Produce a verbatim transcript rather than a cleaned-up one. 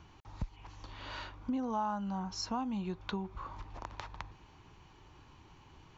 милана с вами ютуб